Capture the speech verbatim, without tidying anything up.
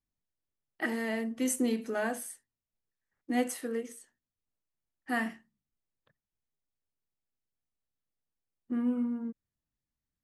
Ee, Disney Plus, Netflix. Heh. Hmm.